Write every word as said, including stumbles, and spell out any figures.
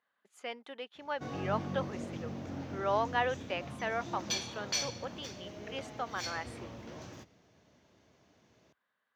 চেণ্টটো দেখি মই বিৰক্ত হৈছিলোঁ। ৰং আৰু টেক্সচাৰৰ সংমিশ্ৰণটো অতি নিকৃষ্ট মানৰ আছিল।